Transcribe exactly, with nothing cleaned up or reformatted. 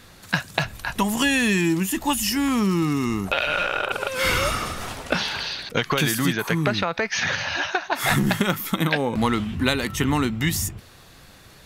En vrai, mais c'est quoi ce jeu? euh, Quoi, les loups ils attaquent pas sur Apex? Moi le, là actuellement le bus